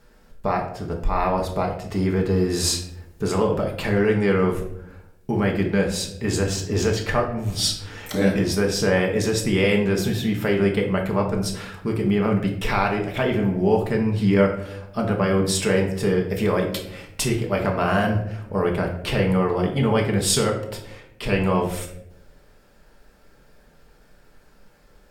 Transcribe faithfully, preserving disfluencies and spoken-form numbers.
back to the palace, back to David, is there's a little bit of cowering there of, oh my goodness, is this is this curtains? Yeah. Is this uh, is this the end? Is this me finally getting my comeuppance? Look at me, I'm going to be carried. I can't even walk in here under my own strength to, if you like, take it like a man or like a king, or like, you know, like an usurped king of